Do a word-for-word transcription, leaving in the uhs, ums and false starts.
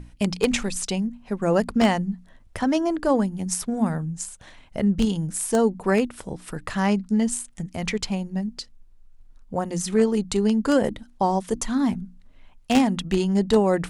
and interesting, heroic men, coming and going in swarms, and being so grateful for kindness and entertainment. One is really doing good all the time, and being adored